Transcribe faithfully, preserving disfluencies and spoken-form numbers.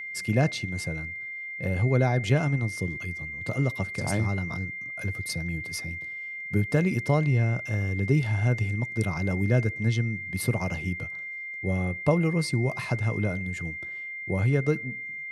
سكيلاتشي مثلا هو لاعب جاء من الظل أيضا وتألق في كأس العالم عام ألف وتسعمائة وتسعين. بالتالي إيطاليا لديها هذه المقدرة على ولادة نجم بسرعة رهيبة، وباولو روسي هو أحد هؤلاء النجوم. وهي